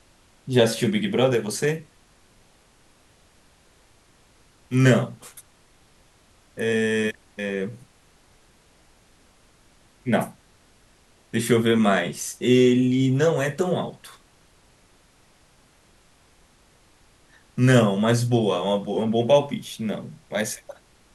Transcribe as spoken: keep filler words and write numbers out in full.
Já assistiu Big Brother, você? Não. É, é, não. Deixa eu ver mais. Ele não é tão alto. Não, mas boa, uma boa, um bom palpite. Não. Mas